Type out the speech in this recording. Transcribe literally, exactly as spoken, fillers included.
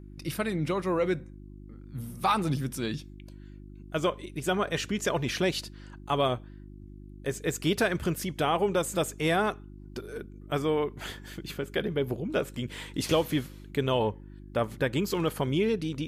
ich fand den Jojo Rabbit wahnsinnig witzig. Also, ich sag mal, er spielt's ja auch nicht schlecht, aber es, es geht da im Prinzip darum, dass, dass er, also, ich weiß gar nicht mehr, worum das ging. Ich glaube, wir, genau, da, da ging's um eine Familie, die, die